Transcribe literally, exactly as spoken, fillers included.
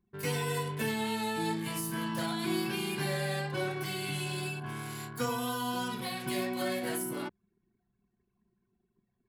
Que te disfruta y vive por ti, con el que puedas